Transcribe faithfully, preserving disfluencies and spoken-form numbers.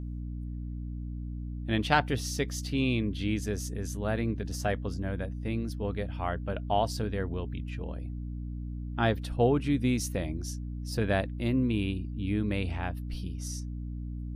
And in chapter sixteen, Jesus is letting the disciples know that things will get hard, but also there will be joy. I have told you these things so that in me you may have peace.